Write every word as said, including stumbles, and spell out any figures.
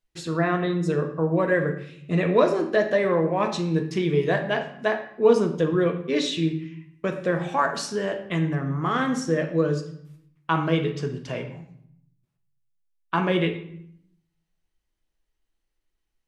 surroundings or, or whatever. And it wasn't that they were watching the T V. That, that, that wasn't the real issue, but their heart set and their mindset was, I made it to the table. I made it